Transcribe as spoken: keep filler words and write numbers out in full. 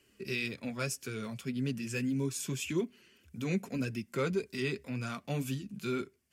et on reste, entre guillemets, des animaux sociaux. Donc, on a des codes et on a envie de